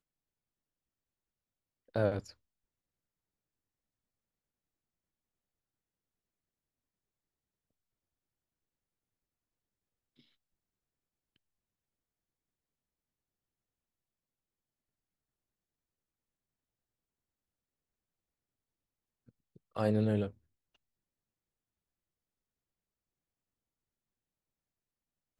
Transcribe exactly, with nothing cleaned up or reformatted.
Evet. Aynen öyle.